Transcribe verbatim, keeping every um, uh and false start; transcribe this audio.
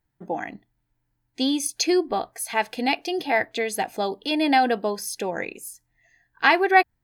Born. These two books have connecting characters that flow in and out of both stories. I would recommend